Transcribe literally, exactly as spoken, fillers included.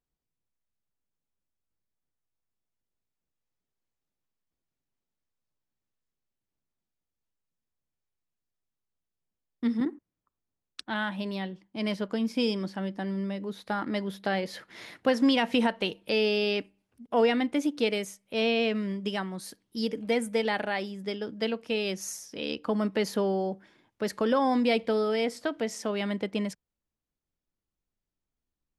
Ujú. Ah, genial. En eso coincidimos. A mí también me gusta, me gusta eso. Pues mira, fíjate, eh, obviamente si quieres, em, digamos, ir desde la raíz de lo, de lo que es, eh, cómo empezó, pues Colombia y todo esto, pues obviamente tienes